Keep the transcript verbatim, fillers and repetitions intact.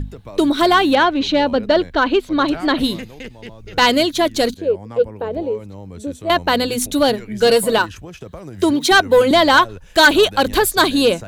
तुम्हाला या विषयाबद्दल काहीच माहित नाही. पॅनेलच्या चर्चेत एक पॅनलिस्ट दुसऱ्या पॅनलिस्टवर गरजला. तुमच्या बोलण्याला काही अर्थच नाहीये.